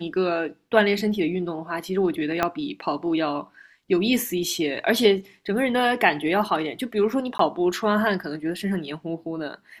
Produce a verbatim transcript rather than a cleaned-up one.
一个锻炼身体的运动的话，其实我觉得要比跑步要有意思一些，而且整个人的感觉要好一点。就比如说你跑步出完汗可能觉得身上黏糊糊的，